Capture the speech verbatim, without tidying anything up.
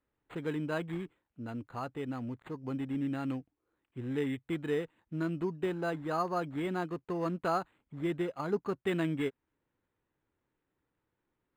ಗಳಿಂದಾಗಿ ನನ್ನ ಖಾತೆನ ಮುಚ್ಚೋಕ್ ಬಂದಿದ್ದೀನಿ ನಾನು. ಇಲ್ಲೇ ಇಟ್ಟಿದ್ರೆ ನನ್ ದುಡ್ಡೆಲ್ಲ ಯಾವಾಗ ಏನಾಗುತ್ತೋ ಅಂತ ಎದೆ ಅಳುಕತ್ತೆ ನಂಗೆ.